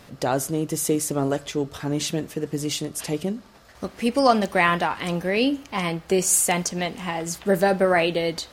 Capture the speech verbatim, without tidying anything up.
does need to see some electoral punishment for the position it's taken? Look, people on the ground are angry, and this sentiment has reverberated